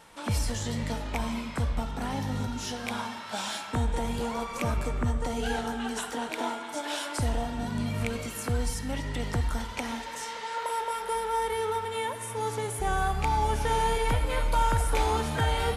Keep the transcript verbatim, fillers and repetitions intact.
И всю жизнь как паинька по правилам жила. Надоело плакать, надоело мне страдать. Все равно не выйдет, свою смерть предугадать. Мама говорила мне, слушайся мужа, я не послушная.